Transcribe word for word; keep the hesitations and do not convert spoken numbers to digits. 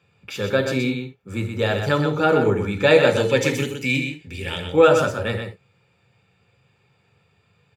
शिक्षकाची विद्यार्थ्यांमुखार व्हडविकाय गाजोवपाची वृत्ती भिरांकूळ आसा खरें.